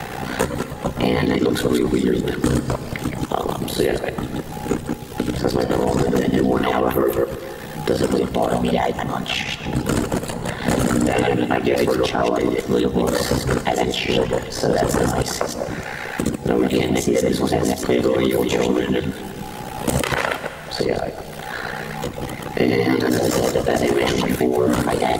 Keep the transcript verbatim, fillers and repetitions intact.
and it looks really weird. Um, so yeah, so that's my normal. The new one, however, doesn't really bother me that much. And I guess for a child, it really looks as it should, so that's nice. Now again, see that this one has playability for children, and so yeah. And as I said, the best animation before, I got